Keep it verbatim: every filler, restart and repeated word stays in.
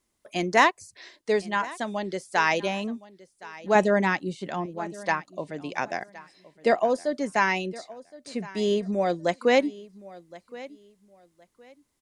index. There's index. not someone deciding, not someone deciding whether or not you should own one stock over the other. They're also designed to be more liquid